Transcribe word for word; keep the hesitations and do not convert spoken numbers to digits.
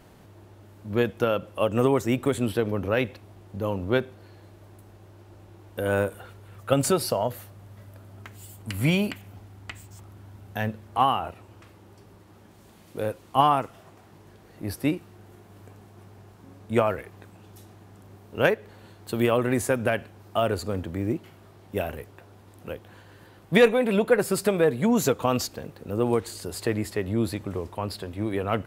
with, uh, or in other words, the equation which I'm going to write down with uh, consists of V and R, where R is the yaw rate, right? So we already said that R is going to be the yaw rate, right? We are going to look at a system where U is a constant. In other words, it's a steady state U is equal to a constant U. We are not